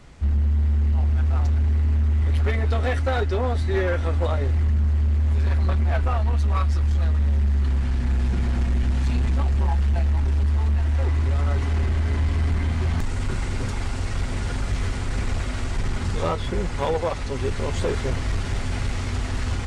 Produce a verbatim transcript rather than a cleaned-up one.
Ik spring er toch echt uit hoor, als die uh, gaat glijden. Het is echt maar net aan hoor, zijn laatste versnelling. Zie je die kant wel plek, want het is gewoon echt leuk. Ja, laatste uur, half acht, dan zitten we nog steeds in.